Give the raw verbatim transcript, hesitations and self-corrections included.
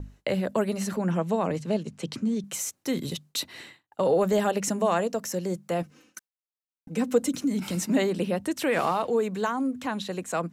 eh, organisationer har varit väldigt teknikstyrt. Och, och vi har liksom varit också lite på teknikens möjligheter tror jag. Och ibland kanske liksom